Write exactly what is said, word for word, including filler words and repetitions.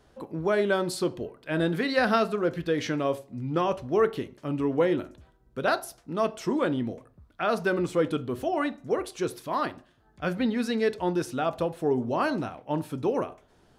Wayland support, and NVIDIA has the reputation of not working under Wayland. But that's not true anymore. As demonstrated before, it works just fine. I've been using it on this laptop for a while now, on Fedora.